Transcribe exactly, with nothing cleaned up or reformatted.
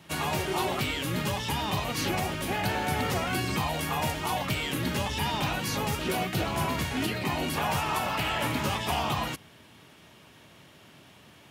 Out, out in the heart. Wash your parents. Out, out, out in the heart. That's what you're done. You can die.